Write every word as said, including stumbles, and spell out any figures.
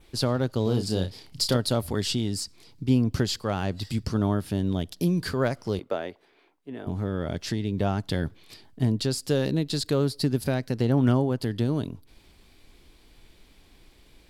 This article is, uh, it starts off where she is being prescribed buprenorphine, like, incorrectly by, you know, her uh, treating doctor. And just, uh, and it just goes to the fact that they don't know what they're doing.